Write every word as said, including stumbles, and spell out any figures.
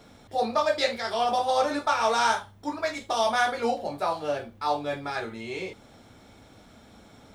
ผมต้องไปเปลี่ยนกับกรปภด้วยหรือเปล่าล่ะคุณก็ไม่ติดต่อมาไม่รู้ผมจะเอาเงินเอาเงินมาเดี๋ยวนี้